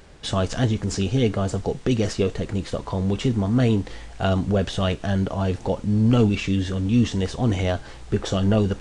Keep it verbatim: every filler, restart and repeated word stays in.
site. As you can see here, guys, I've got big S E O techniques dot com, which is my main um, website, and I've got no issues on using this on here because I know the